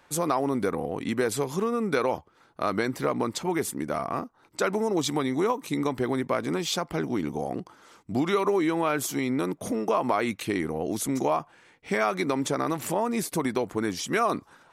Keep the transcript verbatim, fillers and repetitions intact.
서 나오는 대로 입에서 흐르는 대로 아, 멘트를 한번 쳐보겠습니다. 짧은 건 오십 원이고요. 긴 건 백 원이 빠지는 샵팔구일공 무료로 이용할 수 있는 콩과 마이케이로 웃음과 해악이 넘쳐나는 퍼니 스토리도 보내주시면